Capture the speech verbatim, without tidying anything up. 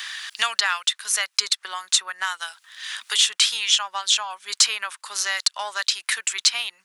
No doubt Cosette did belong to another, but should he, Jean Valjean, retain of Cosette all that he could retain?